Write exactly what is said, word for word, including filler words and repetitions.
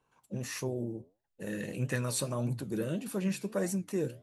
um show é, internacional muito grande, foi gente do país inteiro.